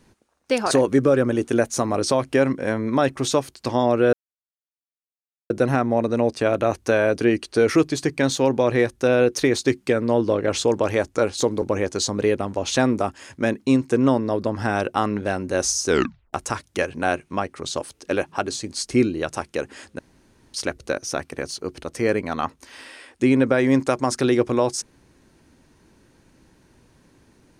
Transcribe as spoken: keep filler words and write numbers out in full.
Det har Så det. Vi börjar med lite lättsammare saker. Microsoft har den här månaden åtgärdat drygt sjuttio stycken sårbarheter, tre stycken nolldagars sårbarheter som sårbarheter som redan var kända. Men inte någon av de här användes attacker när Microsoft, eller hade synts till i attacker, när de släppte säkerhetsuppdateringarna. Det innebär ju inte att man ska ligga på lat